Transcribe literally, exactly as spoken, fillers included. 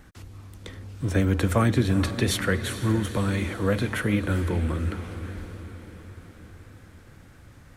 They were divided into districts ruled by hereditary noblemen.